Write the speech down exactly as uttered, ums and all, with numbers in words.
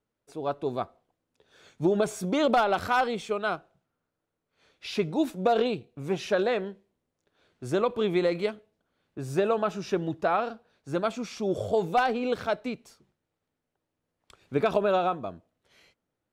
בצורה טובה. והוא מסביר בהלכה הראשונה שגוף בריא ושלם זה לא פריבילגיה, זה לא משהו שמותר, זה משהו שהוא חובה הלכתית. וכך אומר הרמב"ם,